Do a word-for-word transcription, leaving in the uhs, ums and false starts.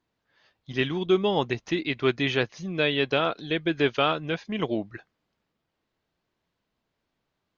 Il est lourdement endetté et doit déjà Zinaïda Lebedeva neuf mille roubles.